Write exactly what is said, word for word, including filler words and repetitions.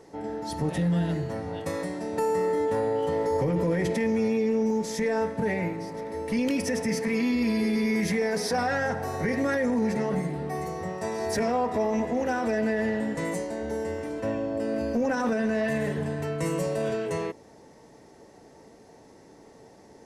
Spoteman. Koľko ešte míl musia prejsť, kým ich cesty skrížia sa, veď majú už nohy celkom unavené, unavené.